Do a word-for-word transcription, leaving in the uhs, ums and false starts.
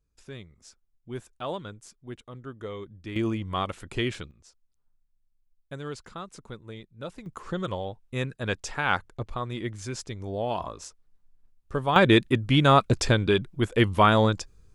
things, with elements which undergo daily modifications. And there is consequently nothing criminal in an attack upon the existing laws, provided it be not attended with a violent